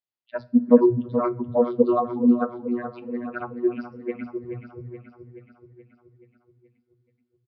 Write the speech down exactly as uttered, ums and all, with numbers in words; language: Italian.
Ciascun prodotto sarà composto da una unica combinazione di caratteristiche.